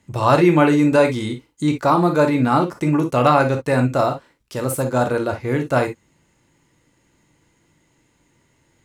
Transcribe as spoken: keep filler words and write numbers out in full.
ಭಾರೀ ಮಳೆಯಿಂದಾಗಿ ಈ ಕಾಮಗಾರಿ ನಾಲ್ಕ್ ತಿಂಗ್ಳು ತಡ ಆಗತ್ತೆ ಅಂತ ಕೆಲಸಗಾರ್ರೆಲ್ಲ ಹೇಳ್ತಾ ಇದ್ರು.